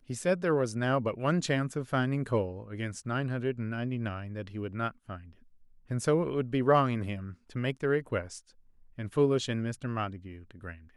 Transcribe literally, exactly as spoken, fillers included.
He said there was now but one chance of finding coal against nine hundred ninety-nine that he would not find it, and so it would be wrong in him to make the request, and foolish in Mister Montague to grant it.